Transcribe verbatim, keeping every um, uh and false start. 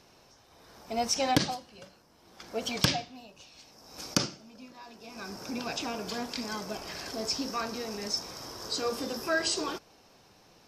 And it's going to help you with your technique. Let me do that again. I'm pretty much out of breath now, but let's keep on doing this. So for the first one,